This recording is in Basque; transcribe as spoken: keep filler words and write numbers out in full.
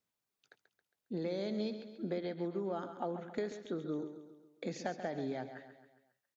Lehenik bere burua aurkeztu du esatariak.